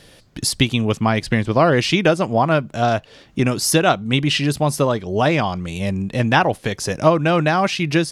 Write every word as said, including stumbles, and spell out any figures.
speaking with my experience with Arya, she doesn't want to, uh, you know, sit up. Maybe she just wants to like lay on me and, and that'll fix it. Oh no, now she just